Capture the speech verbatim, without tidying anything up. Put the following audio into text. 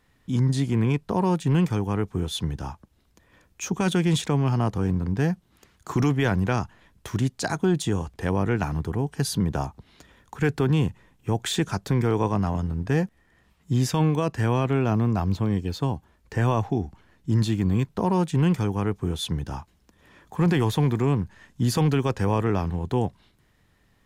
인지 기능이 떨어지는 결과를 보였습니다. 추가적인 실험을 하나 더 했는데 그룹이 아니라 둘이 짝을 지어 대화를 나누도록 했습니다. 그랬더니 역시 같은 결과가 나왔는데 이성과 대화를 나눈 남성에게서 대화 후 인지 기능이 떨어지는 결과를 보였습니다. 그런데 여성들은 이성들과 대화를 나누어도